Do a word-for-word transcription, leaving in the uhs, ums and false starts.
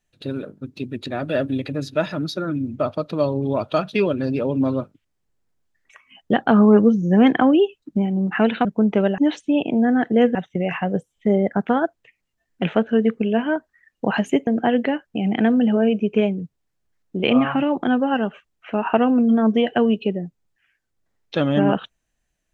بتل- كنت بتلعبي قبل كده سباحة مثلا بقى فترة وقطعتي ولا دي أول مرة؟ لا هو بص زمان قوي، يعني من حوالي خمسة كنت بلعب نفسي ان انا لازم العب سباحة، بس قطعت الفترة دي كلها، وحسيت ان ارجع يعني انمي الهواية دي تاني، لاني اه حرام انا بعرف، فحرام ان انا اضيع قوي كده. تمام.